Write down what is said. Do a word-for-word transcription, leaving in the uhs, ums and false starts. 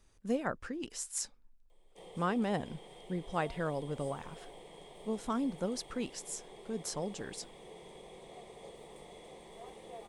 They are priests." "My men," replied Harold with a laugh, "will find those priests good soldiers."